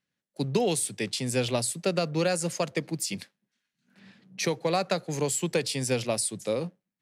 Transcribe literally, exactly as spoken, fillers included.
cu două sute cincizeci la sută, dar durează foarte puțin. Ciocolata cu vreo o sută cincizeci la sută,